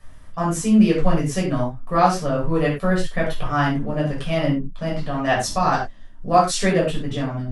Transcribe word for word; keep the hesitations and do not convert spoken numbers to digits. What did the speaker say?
On seeing the appointed signal, Groslow, who had at first crept behind one of the cannon planted on that spot, walked straight up to the gentleman.